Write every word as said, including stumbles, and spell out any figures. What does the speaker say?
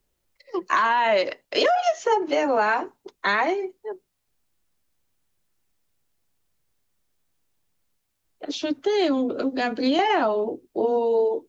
Ai, eu ia saber lá. Ai, eu chutei o, o Gabriel, o